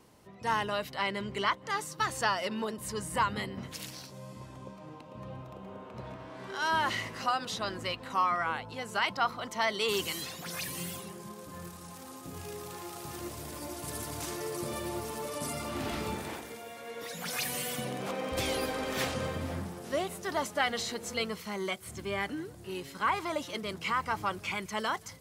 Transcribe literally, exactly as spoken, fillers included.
Da läuft einem glatt das Wasser im Mund zusammen. Ach, komm schon, Zecora. Ihr seid doch unterlegen. Willst du, dass deine Schützlinge verletzt werden? Geh freiwillig in den Kerker von Canterlot,